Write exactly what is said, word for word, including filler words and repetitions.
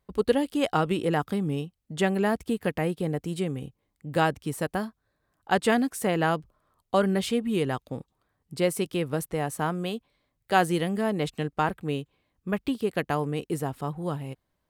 पुतरा के आबी इलाक़े में जंगलात की कटाई के नतीजे में गाद की सतह, अचानक सैलाब और नशेबी इलाक़ों, जैसे कि वसत आसाम में काज़ीरंगा नेशनल पार्क में मिट्टी के कटाव में इज़ाफ़ा हुआ है।